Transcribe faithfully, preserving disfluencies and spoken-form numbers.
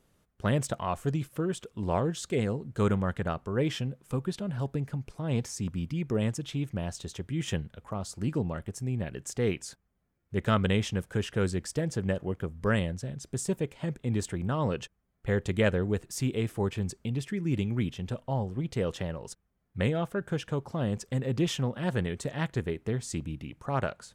plans to offer the first large-scale go-to-market operation focused on helping compliant C B D brands achieve mass distribution across legal markets in the United States. The combination of KushCo's extensive network of brands and specific hemp industry knowledge, paired together with C A Fortune's industry-leading reach into all retail channels, may offer KushCo clients an additional avenue to activate their C B D products.